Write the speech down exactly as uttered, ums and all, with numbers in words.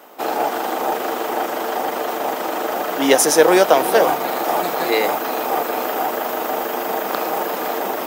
Y hace ese ruido tan feo. Sí.